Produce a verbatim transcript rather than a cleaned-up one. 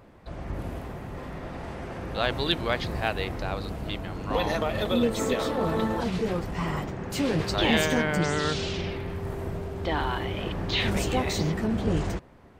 I believe we actually had eight thousand, maybe I'm wrong. When have I ever let you down? A build pad. Turret constructed. Die, traitors. Construction complete.